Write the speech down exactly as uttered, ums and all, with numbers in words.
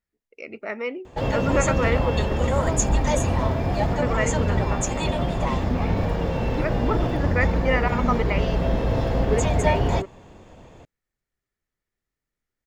يعني فاهماني؟ أظن إحنا صغيرين كنا بنسمع. 진입하세요. واحنا صغيرين كنا 영동고속도로 بنسمع حاجات كده. 진입입니다. حاجات برضه في ذكريات كتيرة ليها علاقة بالعيد ولبس 칠 점 العيد